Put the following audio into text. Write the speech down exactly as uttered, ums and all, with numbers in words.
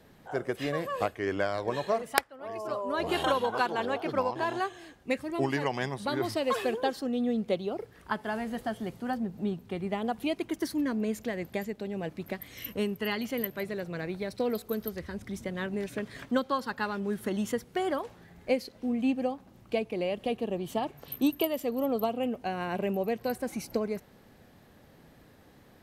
que tiene a que la hago enojar. Exacto, no hay que, pro no hay que provocarla, no hay que provocarla. Mejor vamos, un libro a, menos, vamos a despertar su niño interior a través de estas lecturas, mi, mi querida Ana. Fíjate que esta es una mezcla de que hace Toño Malpica entre Alicia en el País de las Maravillas, todos los cuentos de Hans Christian Andersen. No todos acaban muy felices, pero es un libro que hay que leer, que hay que revisar y que de seguro nos va a, re a remover todas estas historias